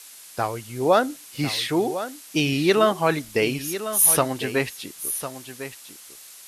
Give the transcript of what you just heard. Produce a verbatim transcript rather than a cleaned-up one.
Taoyuan, Rishu e Ilan Holidays são divertidos.